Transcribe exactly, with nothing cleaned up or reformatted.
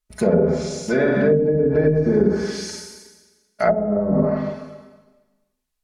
Because this, um,